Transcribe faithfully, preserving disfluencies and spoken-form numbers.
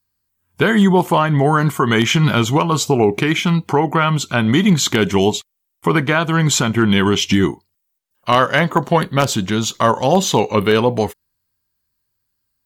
There you will find more information as well as the location, programs, and meeting schedules for the gathering center nearest you. Our Anchor Point messages are also available